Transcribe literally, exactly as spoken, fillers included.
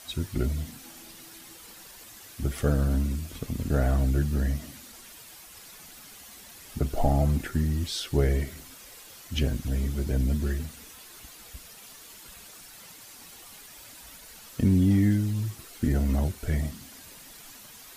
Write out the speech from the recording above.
circling. The ferns on the ground are green. The palm trees sway gently within the breeze. And you feel no pain.